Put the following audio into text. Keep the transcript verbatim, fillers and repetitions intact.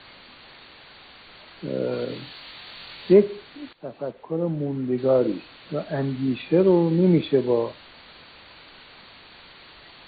یک تفکر موندگاری و اندیشه رو نمیشه با